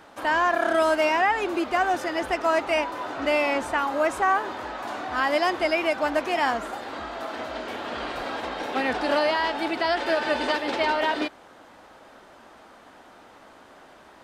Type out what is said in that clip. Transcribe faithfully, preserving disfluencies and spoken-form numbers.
Está rodeada de invitados en este cohete de Sangüesa. Adelante, Leire, cuando quieras. Bueno, estoy rodeada de invitados, pero precisamente ahora mismo